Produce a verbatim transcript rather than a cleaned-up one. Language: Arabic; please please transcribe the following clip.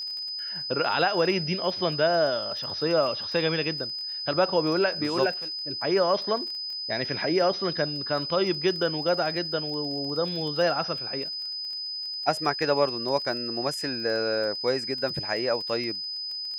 الر- علاء ولي الدين اصلا ده شخصيه شخصيه جميله جدا. خلي بالك هو بيقول لك بيقول لك بالظبط. في في الحقيقه اصلا، يعني في الحقيقه اصلا كان كان طيب جدا وجدع جدا و- و- ودمه زي العسل في الحقيقه. اسمع كده برضو ان هو كان ممثل آه، كويس جدا في الحقيقه وطيب.